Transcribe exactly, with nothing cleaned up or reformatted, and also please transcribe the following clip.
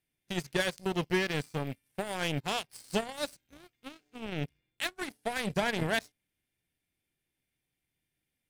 He's got a little bit of some fine hot sauce. Mm-mm-mm. Every fine dining restaurant